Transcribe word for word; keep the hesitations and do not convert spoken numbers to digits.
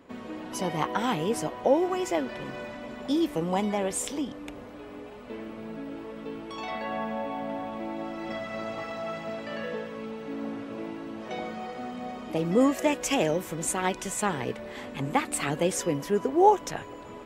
so their eyes are always open, even when they're asleep. They move their tail from side to side, and that's how they swim through the water.